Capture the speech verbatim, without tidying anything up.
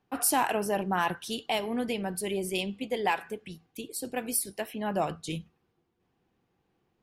La roccia Rosarmarchi è uno dei maggiori esempi dell'arte Pitti sopravvissuta fino ad oggi.